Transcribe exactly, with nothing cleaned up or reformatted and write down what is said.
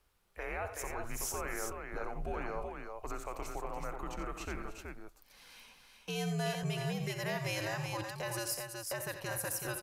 Eljátszom, hogy visszaél, lerombolja az ötvenhatos forradalom erkölcsi örökségét? Én még mindig remélem, hogy ez az ezerkilencszázötven